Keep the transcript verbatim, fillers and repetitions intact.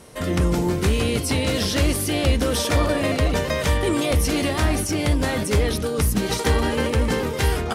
Любите же всей душой, не теряйте надежду с мечтой.